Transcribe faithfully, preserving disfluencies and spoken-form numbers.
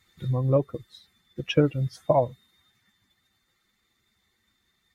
among locals, the Children's Farm.